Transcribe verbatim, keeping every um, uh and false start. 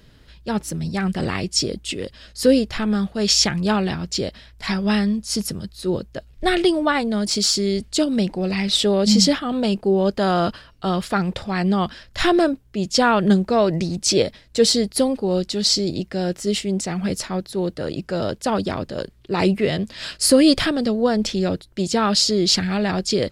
要怎么样的来解决，所以他们会想要了解台湾是怎么做的。那另外呢，其实就美国来说，其实好像美国的呃访团哦，他们比较能够理解，就是中国就是一个资讯战会操作的一个造谣的来源，所以他们的问题有比较是想要了解